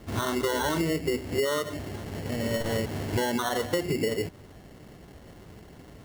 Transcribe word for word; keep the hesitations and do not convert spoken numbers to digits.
همراهان بسیار با معرفتی داریم.